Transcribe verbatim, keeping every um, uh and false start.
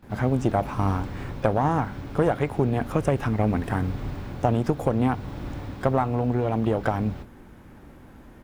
นะครับคุณจิตาภาแต่ว่าก็อยากให้คุณเนี่ยเข้าใจทางเราเหมือนกันตอนนี้ทุกคนเนี่ยกำลังลงเรือลำเดียวกัน